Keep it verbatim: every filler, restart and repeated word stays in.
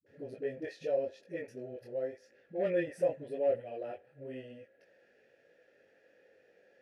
because they're being discharged into the waterways. But when the samples arrive in our lab, we